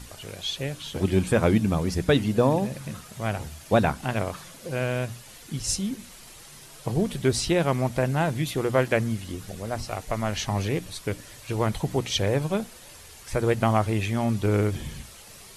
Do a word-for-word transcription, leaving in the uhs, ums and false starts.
Je la cherche. Vous devez le faire à une main, oui, c'est pas évident. Voilà. Voilà. Alors, euh, ici, route de Sierra Montana vue sur le Val d'Anivier. Bon, voilà, ça a pas mal changé parce que je vois un troupeau de chèvres. Ça doit être dans la région de